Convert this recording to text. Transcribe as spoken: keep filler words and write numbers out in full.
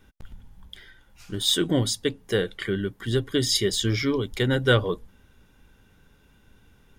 Le second spectacle le plus apprécié à ce jour est Canada Rock.